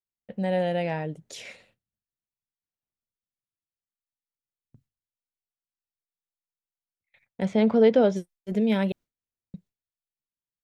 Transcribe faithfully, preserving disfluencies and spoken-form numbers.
Nerelere geldik? Ya senin kolayı da özledim ya.